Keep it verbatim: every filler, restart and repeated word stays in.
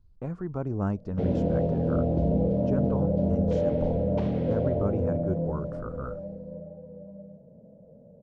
Everybody liked and respected her. Gentle and simple, everybody had a good word for her.